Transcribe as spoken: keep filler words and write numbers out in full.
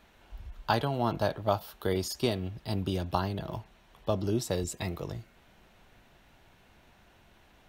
I don't want that rough gray skin and be albino, Bablu says angrily.